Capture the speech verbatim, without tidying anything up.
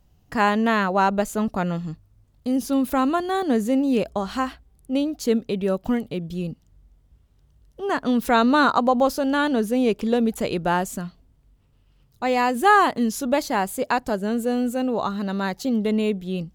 kaa na wɔabɛsenkwa no ho. Nsumframa n'anodze no yɛ ɔha ne nkyɛm aduɔkron abien. Na mframa a ɔbɔbɔ so n'anodze yɛ kilomita ebaasa. Ɔyɛ adze a nsu bɛhyɛ ase atɔ dzendzendzen wɔ Ɔhanamakye Ndɔ no abien.